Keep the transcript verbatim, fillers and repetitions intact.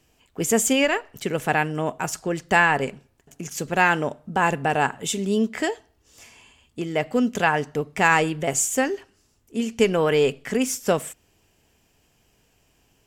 Questa sera ce lo faranno ascoltare il soprano Barbara Schlink, il contralto Kai Wessel, il tenore Christoph